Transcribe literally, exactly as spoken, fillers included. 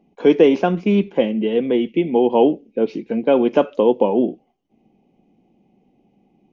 佢哋深知平嘢未必冇好，有時更加會執到寶